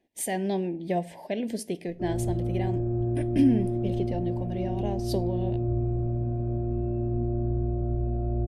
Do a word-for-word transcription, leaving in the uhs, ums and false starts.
Sen om jag själv får sticka ut näsan lite grann, vilket jag nu kommer att göra, så